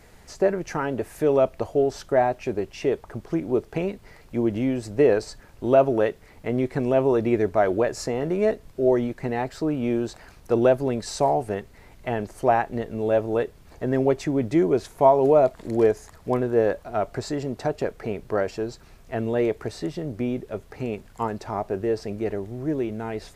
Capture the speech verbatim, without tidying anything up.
Instead of trying to fill up the whole scratch or the chip complete with paint, you would use this, level it, and you can level it either by wet sanding it, or you can actually use the leveling solvent and flatten it and level it. And then what you would do is follow up with one of the uh, precision touch-up paint brushes and lay a precision bead of paint on top of this and get a really nice